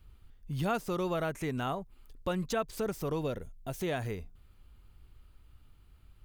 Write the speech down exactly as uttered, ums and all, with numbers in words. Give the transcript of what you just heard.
ह्या सरोवराचे नाव पंचाप्सर सरोवर असे आहे.